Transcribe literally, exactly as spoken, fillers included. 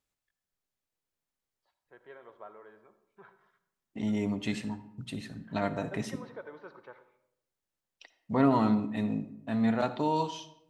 Se pierden los valores, ¿no? Y muchísimo, muchísimo, la verdad ¿A que ti qué sí. música te gusta escuchar? Bueno, en, en, en mis ratos